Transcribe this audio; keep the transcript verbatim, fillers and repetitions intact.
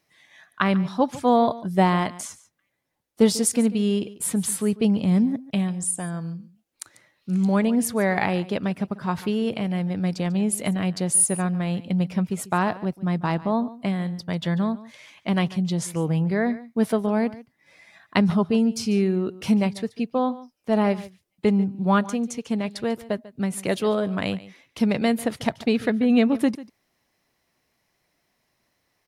I'm hopeful that there's just going to be some sleeping in and some mornings where I get my cup of coffee and I'm in my jammies and I just sit on my in my comfy spot with my Bible and my journal and I can just linger with the Lord. I'm hoping to connect with people that I've been wanting to connect with, but my schedule and my commitments have kept me from being able to do